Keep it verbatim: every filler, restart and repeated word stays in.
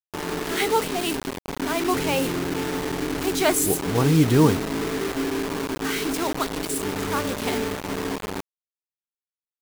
I'm okay. I'm okay. I just... W- what are you doing? I don't want you to see me cry again.